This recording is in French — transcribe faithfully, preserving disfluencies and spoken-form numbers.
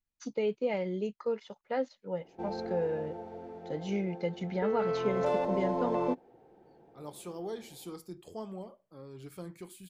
Si tu as été à l'école sur place, ouais, je pense que tu as dû, tu dû bien voir. Et tu y es resté combien de temps, en gros? Alors sur Hawaï, je suis resté trois mois. Euh, j'ai fait un cursus